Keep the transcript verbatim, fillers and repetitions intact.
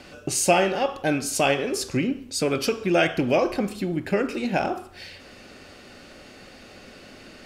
sign up and sign in screen. So that should be like the welcome view we currently have.